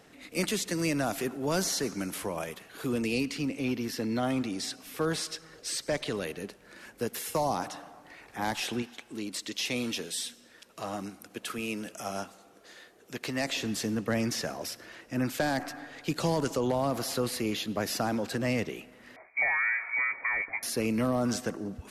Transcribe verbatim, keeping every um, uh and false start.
Interestingly enough, it was Sigmund Freud who in the eighteen eighties and nineties first speculated that thought actually leads to changes um, between uh, the connections in the brain cells. And in fact, he called it the law of association by simultaneity. Say neurons that